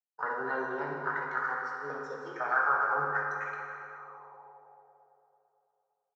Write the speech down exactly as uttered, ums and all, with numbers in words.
Jardunaldian arreta jarri zuen etxetik harago dagoen praktikari.